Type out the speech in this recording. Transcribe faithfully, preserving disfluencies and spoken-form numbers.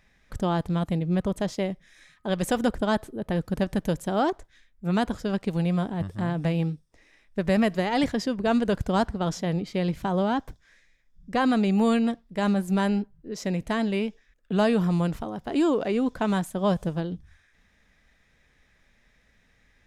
דוקטורט, אמרתי, אני באמת רוצה ש... הרי בסוף דוקטורט אתה כותב את התוצאות, ומה אתה חושב הכיוונים הבאים. ובאמת, והיה לי חשוב גם בדוקטורט כבר שיהיה לי follow-up, גם המימון, גם הזמן שניתן לי, לא היו המון follow-up. היו, היו כמה עשרות, אבל...